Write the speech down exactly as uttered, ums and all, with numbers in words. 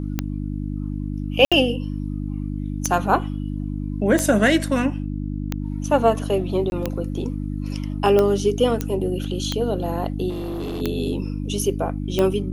Hey, ça va? Ouais, ça va et toi? Ça va très bien de mon côté. Alors, j'étais en train de réfléchir là et je sais pas, j'ai envie de